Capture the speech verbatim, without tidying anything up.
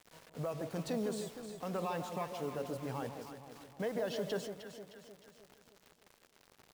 about the continuous underlying structure that is behind it. Maybe I should just